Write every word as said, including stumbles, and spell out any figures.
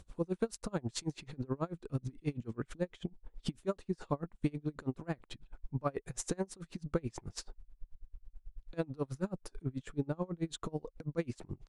For the first time since he had arrived at the age of reflection, he felt his heart vaguely contracted by a sense of his baseness, and of that which we nowadays call abasement.